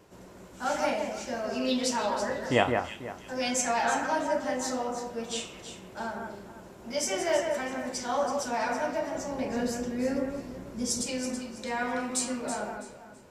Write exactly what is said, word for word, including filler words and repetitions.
Okay, so you mean just how it works? Yeah. yeah. yeah. Okay, so I unplug the pencil, which, um, this is a kind of a tilt, so I unplug the pencil and it goes through this tube down to, um,